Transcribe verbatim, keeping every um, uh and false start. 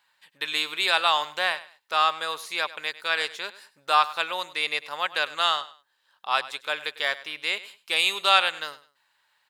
Delivery आह्ला औंदा ऐ तां मैं उसी अपने घरै च दाखल होन देने थमां डरना। अज्जकल डकैती दे केईं उदाहरण न।